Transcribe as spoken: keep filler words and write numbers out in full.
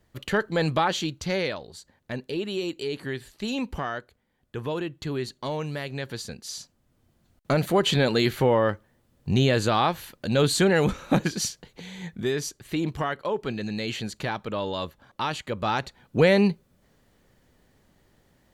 Turkmenbashi Tales, an eighty-eight acre theme park devoted to his own magnificence. Unfortunately for Niyazov, no sooner was this theme park opened in the nation's capital of Ashgabat when